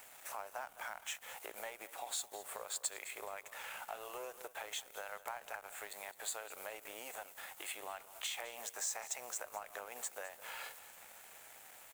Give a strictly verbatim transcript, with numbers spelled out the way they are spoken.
identify that patch, it may be possible for us to, if you like, alert the patient they're about to have a freezing episode, and maybe even, if you like, change the settings that might go into their